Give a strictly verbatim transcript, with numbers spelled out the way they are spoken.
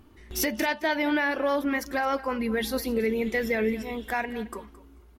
Se trata de un arroz mezclado con diversos ingredientes de origen cárnico.